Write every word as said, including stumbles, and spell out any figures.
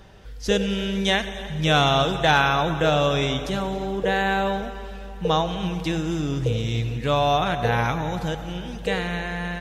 Xin nhắc nhở đạo đời châu đao, mong chư hiền rõ đạo Thích Ca.